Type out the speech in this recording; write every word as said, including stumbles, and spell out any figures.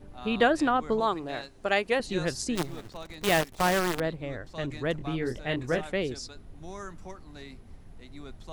Um, he does not belong there, but I guess yes, you have seen him. He has fiery red hair, and red beard, and red face. But more importantly, that you would plug